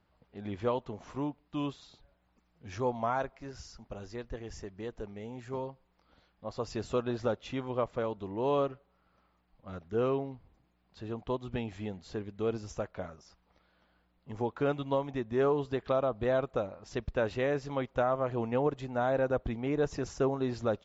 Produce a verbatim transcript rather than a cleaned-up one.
Elivelton Fructus, Jô Marques, um prazer te receber também, Jô. Nosso assessor legislativo, Rafael Dulor, Adão, sejam todos bem-vindos, servidores desta casa. Invocando o nome de Deus, declaro aberta a septuagésima oitava reunião ordinária da primeira sessão legislativa